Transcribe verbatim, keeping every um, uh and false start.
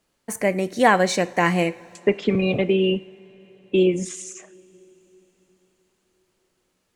करने की आवश्यकता है। The community is